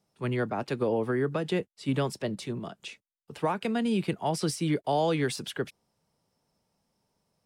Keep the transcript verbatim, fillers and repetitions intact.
when you're about to go over your budget so you don't spend too much. With Rocket Money, you can also see all your subscriptions.